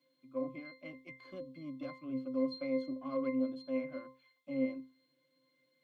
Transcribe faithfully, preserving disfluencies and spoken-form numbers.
to go here, and it could be definitely for those fans who already understand her and